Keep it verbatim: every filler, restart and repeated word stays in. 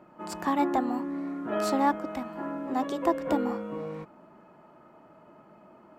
疲れても辛くても泣きたくても